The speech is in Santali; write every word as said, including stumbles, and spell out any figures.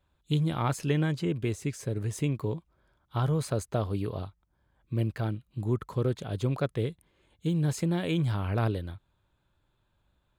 ᱤᱧ ᱟᱸᱥ ᱞᱮᱱᱟ ᱡᱮ ᱵᱮᱥᱤᱠ ᱥᱟᱨᱵᱷᱤᱥᱤᱝ ᱠᱚ ᱟᱨᱦᱚᱸ ᱥᱚᱥᱛᱟ ᱦᱩᱭᱩᱜᱼᱟ, ᱢᱮᱱᱠᱷᱟᱱ ᱜᱩᱴ ᱠᱷᱚᱨᱚᱪ ᱟᱧᱡᱚᱢ ᱠᱟᱛᱮ ᱤᱧ ᱱᱟᱥᱮᱱᱟᱜ ᱤᱧ ᱦᱟᱦᱟᱲᱟ ᱞᱮᱱᱟ ᱾